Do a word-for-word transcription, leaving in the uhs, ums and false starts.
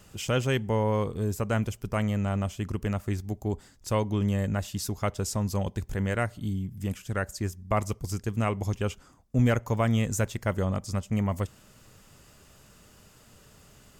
szerzej, bo zadałem też pytanie na naszej grupie na Facebooku, co ogólnie nasi słuchacze sądzą o tych premierach i większość reakcji jest bardzo pozytywna albo chociaż umiarkowanie zaciekawiona, to znaczy nie ma właśnie